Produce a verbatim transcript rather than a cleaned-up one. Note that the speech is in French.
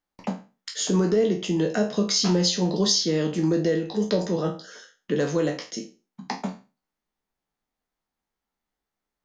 Ce modèle est une approximation grossière du modèle contemporain de la Voie lactée.